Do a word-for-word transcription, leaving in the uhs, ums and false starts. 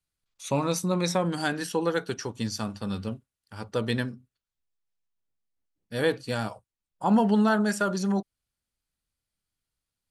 Sonrasında mesela mühendis olarak da çok insan tanıdım. Hatta benim evet ya, ama bunlar mesela bizim